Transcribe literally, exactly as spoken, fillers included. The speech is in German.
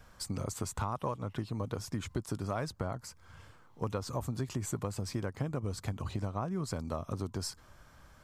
Da ist das Tatort natürlich immer das die Spitze des Eisbergs und das Offensichtlichste, was das jeder kennt, aber das kennt auch jeder Radiosender. Also das